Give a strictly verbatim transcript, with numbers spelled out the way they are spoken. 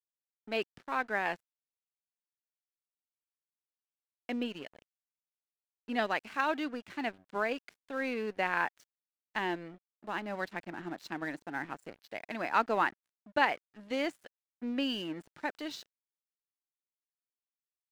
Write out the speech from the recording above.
make progress immediately. You know, like how do we kind of break through that? Um, well, I know we're talking about how much time we're going to spend on our house today. Anyway, I'll go on. But this means prep dish